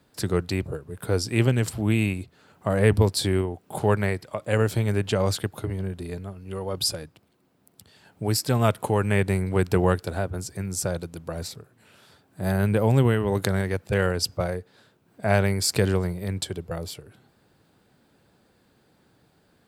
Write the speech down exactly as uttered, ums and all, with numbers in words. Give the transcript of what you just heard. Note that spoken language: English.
to go deeper, because even if we are able to coordinate everything in the JavaScript community and on your website, we're still not coordinating with the work that happens inside of the browser. And the only way we're going to get there is by adding scheduling into the browser.